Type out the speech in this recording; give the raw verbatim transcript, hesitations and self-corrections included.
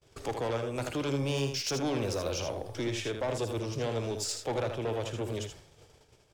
pokoleń, na którym mi szczególnie zależało. Czuję się bardzo wyróżniony móc pogratulować również